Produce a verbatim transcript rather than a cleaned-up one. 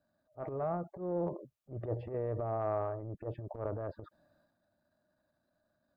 parlato, mi piaceva e mi piace ancora adesso